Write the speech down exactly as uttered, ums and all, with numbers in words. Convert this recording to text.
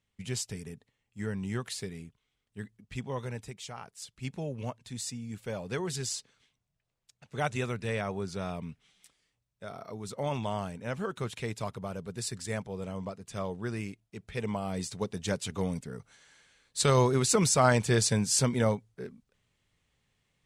you just stated, you're in New York City. You're, people are going to take shots. People want to see you fail. There was this, I forgot the other day I was um, uh, I was online, and I've heard Coach K talk about it, but this example that I'm about to tell really epitomized what the Jets are going through. So it was some scientists and some, you know,